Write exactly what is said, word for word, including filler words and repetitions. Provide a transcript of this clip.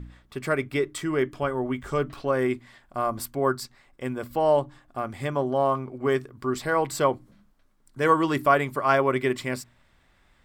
to try to get to a point where we could play um, sports in the fall, um, him along with Bruce Harreld. So they were really fighting for Iowa to get a chance